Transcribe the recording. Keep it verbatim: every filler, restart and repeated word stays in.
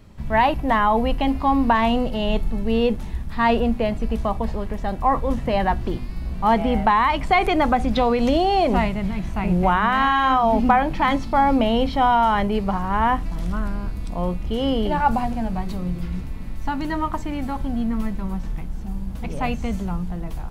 Right now, we can combine it with high-intensity focus ultrasound or ultherapy. O, yes. Diba? Excited na ba si Joelyn? Excited na, excited. Wow! Na. Parang transformation, diba? Tama. Okay. Kinakabahan ka na ba, Joelyn? Sabi naman kasi ni Doc, hindi naman daw masakit. So, excited yes. lang talaga.